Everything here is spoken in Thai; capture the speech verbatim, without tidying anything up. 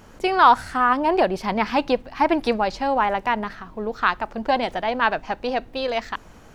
จริงเหรอคะงั้นเดี๋ยวดิฉันเนี่ยให้กิฟต์ให้เป็นกิฟต์วอเชอร์ไว้แล้วกันนะคะคุณลูกค้ากับเพื่อนๆเนี่ยจะได้มาแบบแฮปปี้แฮปปี้เลยค่ะ